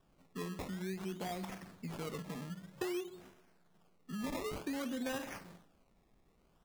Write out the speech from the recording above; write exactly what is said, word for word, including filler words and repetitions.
So she use it as zero point two. Then modulus